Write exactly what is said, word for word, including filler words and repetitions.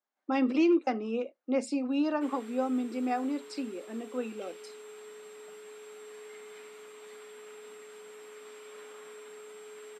Mae'n flin gynni, nes i wir anghofio mynd i mewn i'r tŷ yn y gwaelod.